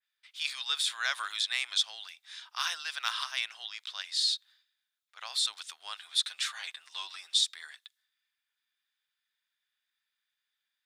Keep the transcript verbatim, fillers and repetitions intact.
he who lives forever, whose name is holy. I live in a high and holy place, but also with the one who is contrite and lowly in spirit,